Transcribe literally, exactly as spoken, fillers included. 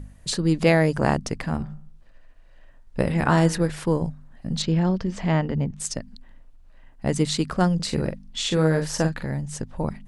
She'll be very glad to come. But her eyes were full, and she held his hand an instant, as if she clung to it, sure of succor and support.